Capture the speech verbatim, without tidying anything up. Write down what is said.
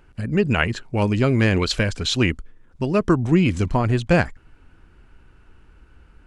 At midnight, while the young man was fast asleep, the leper breathed upon his back.